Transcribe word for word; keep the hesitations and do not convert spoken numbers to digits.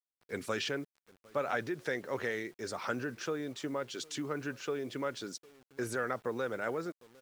inflation. But I did think, okay, is one hundred trillion too much? Is two hundred trillion too much? Is is there an upper limit? I wasn't